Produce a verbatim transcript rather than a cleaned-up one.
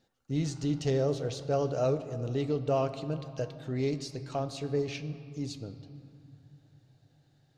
These details are spelled out in the legal document that creates the conservation easement.